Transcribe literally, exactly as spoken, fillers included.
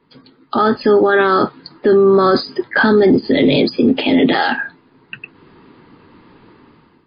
also one of the most common surnames in Canada.